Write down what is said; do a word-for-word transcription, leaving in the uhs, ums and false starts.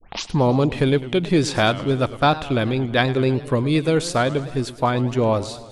next moment he lifted his head with a fat lemming dangling from either side of his fine jaws.